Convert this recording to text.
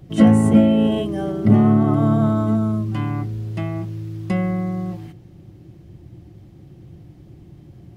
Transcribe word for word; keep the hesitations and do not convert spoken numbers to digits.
Just sing along.